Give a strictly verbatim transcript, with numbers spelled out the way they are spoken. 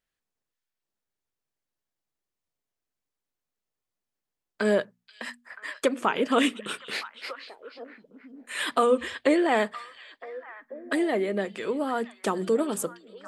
Ờ, chấm phẩy thôi. Ừ, ý là ý là vậy nè, kiểu, ơ, chồng tui rất là sụp